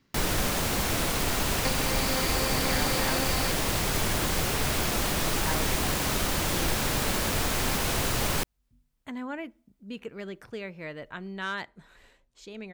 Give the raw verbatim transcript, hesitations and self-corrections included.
And I want to make it really clear here that I'm not shaming